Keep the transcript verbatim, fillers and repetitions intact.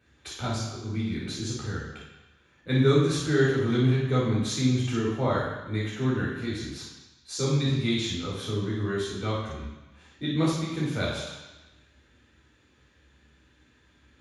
passive obedience is apparent. And though the spirit of limited government seems to require, in extraordinary cases, some mitigation of so rigorous a doctrine, it must be confessed